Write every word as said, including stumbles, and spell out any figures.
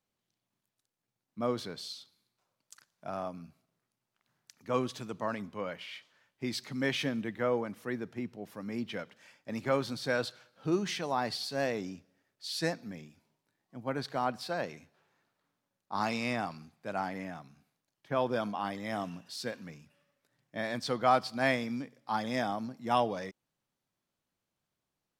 Moses um, goes to the burning bush. He's commissioned to go and free the people from Egypt. And he goes and says, "Who shall I say sent me?" And what does God say? "I am that I am. Tell them I am sent me." And so God's name, I am, Yahweh,